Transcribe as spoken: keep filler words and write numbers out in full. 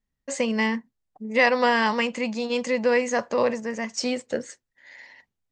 Assim, né, gera uma uma intriguinha entre dois atores, dois artistas.